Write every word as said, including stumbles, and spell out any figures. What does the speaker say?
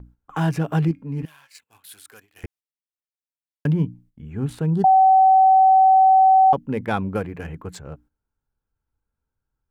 आज अलिक निराश महसुस गरिरहेको अनि यो सङ्गीत अपने काम गरिरहेको छ।